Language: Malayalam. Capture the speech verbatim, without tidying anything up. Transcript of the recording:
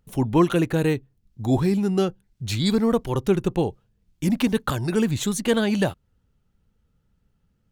ഫുട്ബോൾ കളിക്കാരെ ഗുഹയിൽ നിന്ന് ജീവനോടെ പുറത്തെടുത്തപ്പോ എനിക്ക് എന്റെ കണ്ണുകളെ വിശ്വസിക്കാനായില്ല.